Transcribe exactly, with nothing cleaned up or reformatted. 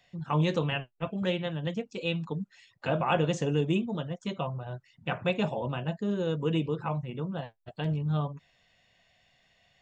hầu như tuần nào nó cũng đi, nên là nó giúp cho em cũng cởi bỏ được cái sự lười biếng của mình đó. Chứ còn mà gặp mấy cái hội mà nó cứ bữa đi bữa không thì đúng là có những hôm